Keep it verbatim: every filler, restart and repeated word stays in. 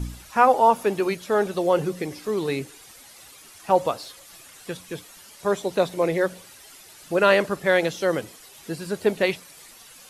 How often do we turn to the one who can truly help us? Just, just personal testimony here. When I am preparing a sermon, this is a temptation.